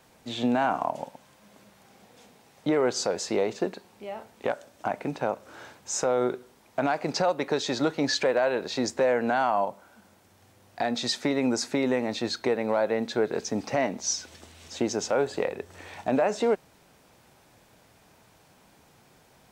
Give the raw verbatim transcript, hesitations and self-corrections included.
Now, you're associated. Yeah. Yeah, I can tell. So, and I can tell because she's looking straight at it. She's there now, and she's feeling this feeling, and she's getting right into it. It's intense. She's associated. And as you're